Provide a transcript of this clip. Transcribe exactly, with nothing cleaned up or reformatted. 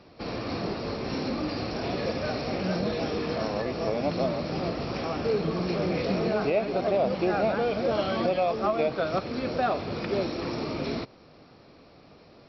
Yeah, that's it. Excuse me. No, no, okay. I'll give you a belt.